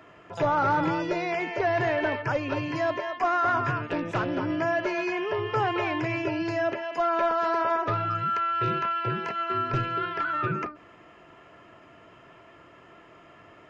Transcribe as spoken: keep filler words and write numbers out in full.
சுவாமியே சரணம் ஐயப்பா, சன்னதி இன்பமே மெய்யப்பா.